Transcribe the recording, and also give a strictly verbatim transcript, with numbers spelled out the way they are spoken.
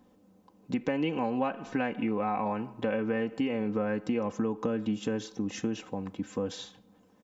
Depending on what flight you are on, the variety and variety of local dishes to choose from differs.